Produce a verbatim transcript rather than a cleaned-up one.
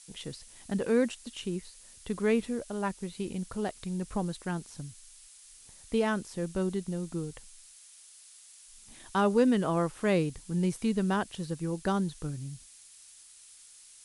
anxious, and urged the chiefs to greater alacrity in collecting the promised ransom. The answer boded no good. "Our women are afraid when they see the matches of your guns burning."